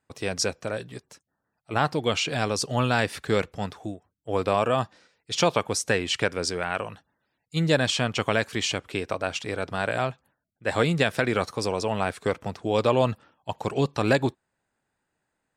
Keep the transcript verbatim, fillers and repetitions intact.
jegyzettel együtt. Látogass el az onlifekör pont hu oldalra, és csatlakozz te is kedvező áron. Ingyenesen csak a legfrissebb két adást éred már el, de ha ingyen feliratkozol az onlifekör pont hu oldalon, akkor ott a legutóbbi